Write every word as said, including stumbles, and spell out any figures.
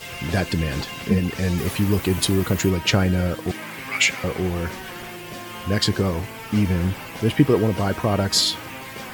that demand. And and if you look into a country like China or Russia or Mexico, even, there's people that want to buy products